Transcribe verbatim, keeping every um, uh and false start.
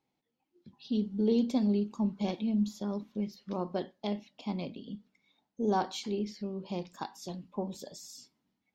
He blatantly compared himself with Robert F. Kennedy, largely through haircuts and poses.